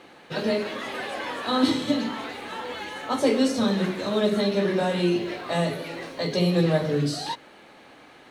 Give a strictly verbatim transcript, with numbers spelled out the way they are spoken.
Okay. Um, I'll take this time to, I want to thank everybody at, at Damon Records.